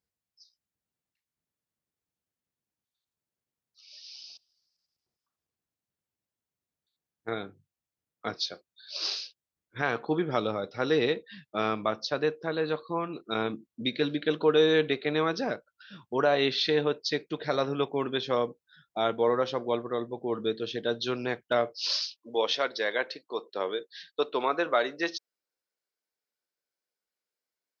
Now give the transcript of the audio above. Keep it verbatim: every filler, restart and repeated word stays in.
হ্যাঁ, আচ্ছা। হ্যাঁ, খুবই ভালো হয় তাহলে। আহ, বাচ্চাদের তাহলে যখন আহ, বিকেল বিকেল করে ডেকে নেওয়া যাক, ওরা এসে হচ্ছে একটু খেলাধুলো করবে সব, আর বড়রা সব গল্প টল্প করবে, তো সেটার জন্য একটা বসার জায়গা ঠিক করতে হবে। তো তোমাদের বাড়ির যে